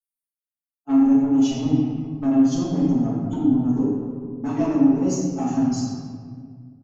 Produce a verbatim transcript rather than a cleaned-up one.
El coneixement per al seu mètode innovador va quedar modest a França.